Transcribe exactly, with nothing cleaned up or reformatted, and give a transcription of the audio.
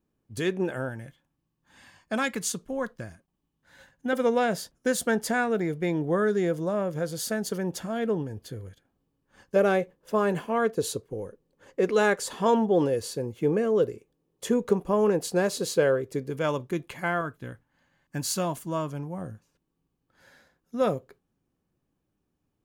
didn't earn it. And I could support that. Nevertheless, this mentality of being worthy of love has a sense of entitlement to it that I find hard to support. It lacks humbleness and humility, two components necessary to develop good character and self-love and worth. Look,